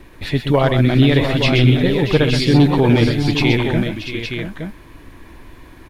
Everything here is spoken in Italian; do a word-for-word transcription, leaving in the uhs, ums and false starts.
effettuare in maniera efficiente operazioni come ricerca,